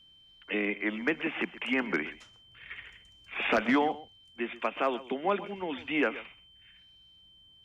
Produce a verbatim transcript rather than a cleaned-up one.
eh, el mes de septiembre salió desfasado, tomó algunos días